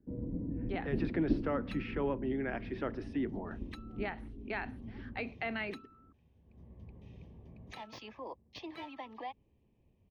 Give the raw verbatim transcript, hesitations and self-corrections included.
Yeah. And it's just going to start to show up, and you're going to actually start to see it more. Yes, yes. I and I. 잠시 후 신호 위반과